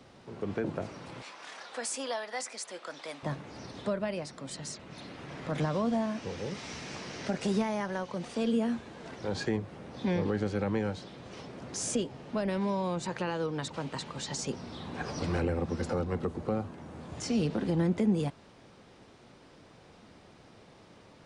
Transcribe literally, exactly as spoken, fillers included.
Muy contenta. Pues sí, la verdad es que estoy contenta. Por varias cosas. Por la boda. Uh-huh. Porque ya he hablado con Celia. Ah, sí. Mm. ¿Vais a ser amigas? Sí. Bueno, hemos aclarado unas cuantas cosas, sí. Bueno, pues me alegro porque estabas muy preocupada. Sí, porque no entendía.